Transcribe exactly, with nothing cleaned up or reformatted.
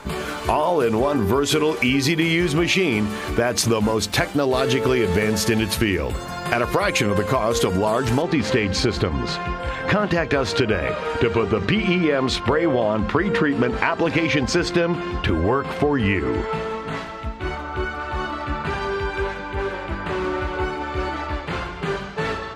All in one versatile, easy-to-use machine that's the most technologically advanced in its field at a fraction of the cost of large multi-stage systems. Contact us today to put the P E M Spray Wand Pre-Treatment Application System to work for you.